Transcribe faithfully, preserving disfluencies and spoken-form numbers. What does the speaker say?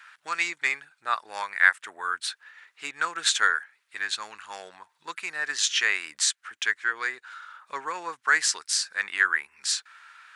One evening, not long afterwards, he noticed her in his own home, looking at his jades, particularly a row of bracelets and earrings.